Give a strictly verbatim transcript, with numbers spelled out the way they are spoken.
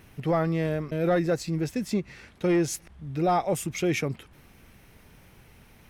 Aktualnie realizacji inwestycji to jest dla osób sześćdziesiąt